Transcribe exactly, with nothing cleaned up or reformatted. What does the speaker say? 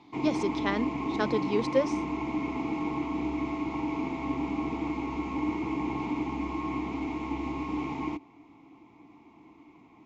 Yes, it can, shouted Eustace.